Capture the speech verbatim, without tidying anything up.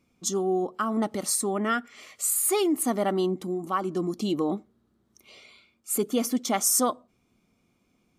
a una persona senza veramente un valido motivo? Se ti è successo,